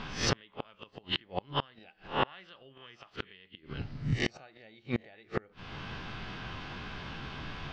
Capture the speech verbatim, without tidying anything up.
to make whatever the fuck you want. Like, yeah. Why does it always have to be a human? It's like, yeah, you can get it for